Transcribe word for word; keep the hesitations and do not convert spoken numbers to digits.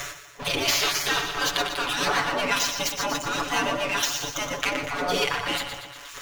Et sur ça, je tape toujours à l'université Strasbourg, à l'université de Californie à Berkeley.